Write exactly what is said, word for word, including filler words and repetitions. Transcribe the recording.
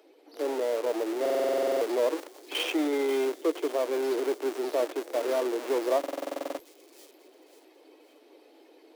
în România, în nord, și tot ce va reprezenta acest areal geografic